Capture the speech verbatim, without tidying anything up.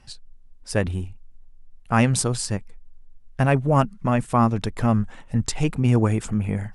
said he. "I am so sick, and I want my father to come and take me away from here."